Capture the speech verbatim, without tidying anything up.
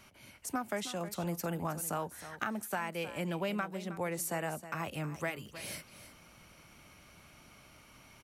It's my first show of twenty twenty-one, so I'm excited. And the way my vision board is set up, I am ready.